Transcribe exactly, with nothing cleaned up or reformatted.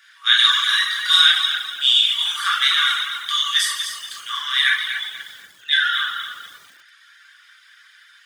A la hora de tocar mi hoja me da todo eso que se puso, ¿no? Era que... No, no, no.